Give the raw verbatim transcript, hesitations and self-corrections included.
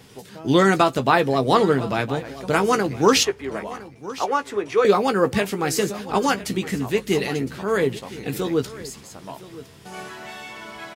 learn about the Bible. I want to learn the Bible, but I want to worship you right now. I want to enjoy you. I want to repent from my sins. I want to be convicted and encouraged and filled with